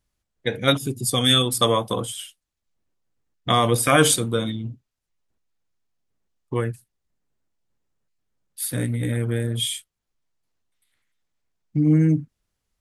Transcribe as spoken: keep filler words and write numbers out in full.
كانت ألف وتسعمية وسبعتاشر. اه بس عايش صدقني. كويس. ثانية يا باشا. مم.